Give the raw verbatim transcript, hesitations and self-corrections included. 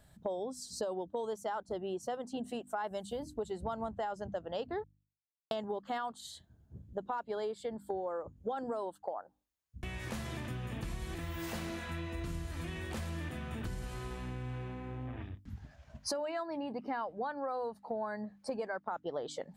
poles. So we'll pull this out to be seventeen feet five inches, which is one one thousandth of an acre. And we'll count the population for one row of corn. So we only need to count one row of corn to get our population.